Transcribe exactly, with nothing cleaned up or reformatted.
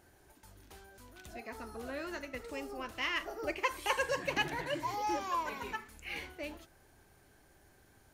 So we got some balloons. I think the twins want that. Look at that. Look at her. Thank you. Thank you.